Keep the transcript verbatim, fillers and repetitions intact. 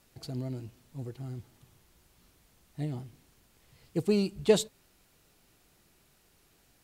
Because I'm running over time. Hang on. If we just